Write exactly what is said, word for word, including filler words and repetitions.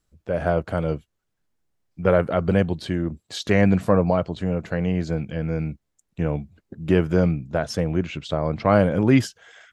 that have kind of that I've I've been able to stand in front of my platoon of trainees and and then, you know, give them that same leadership style and try and at least